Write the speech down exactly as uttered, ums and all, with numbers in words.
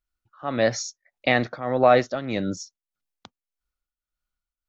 hummus, and caramelized onions.